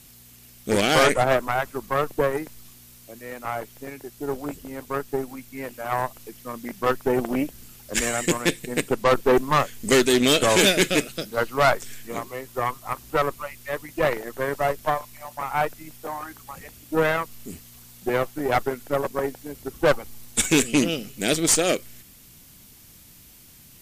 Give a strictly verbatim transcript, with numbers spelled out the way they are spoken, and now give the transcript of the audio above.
Well, all right. I had my actual birthday, and then I extended it to the weekend, birthday weekend. Now it's going to be birthday week, and then I'm going to extend it to birthday month. Birthday month? So, that's right. You know what I mean? So I'm, I'm celebrating every day. If everybody follow me on my I G stories and my Instagram, they'll see I've been celebrating since the seventh. That's what's up.